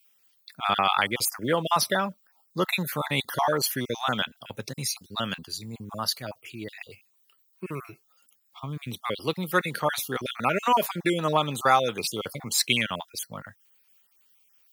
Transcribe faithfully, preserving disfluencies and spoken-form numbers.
Uh, I guess the real Moscow? Looking for any cars for your lemon. Oh, but then he said lemon. Does he mean Moscow, P A? Hmm. Probably means both. Looking for any cars for your lemon. I don't know if I'm doing the Lemons Rally this year. I think I'm skiing all this winter.